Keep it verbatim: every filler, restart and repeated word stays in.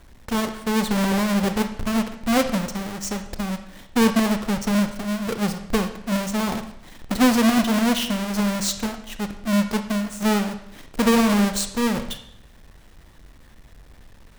Dark falls were along the big pike mercantile, said Tom, who had never caught anything that was big in his life, and whose imagination was on the stretch with indignant zeal for the honour of sport.